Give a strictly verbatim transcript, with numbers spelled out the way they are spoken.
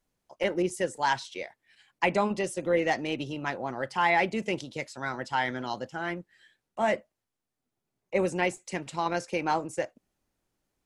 at least his last year. I don't disagree that maybe he might want to retire. I do think he kicks around retirement all the time, but it was nice Tim Thomas came out and said,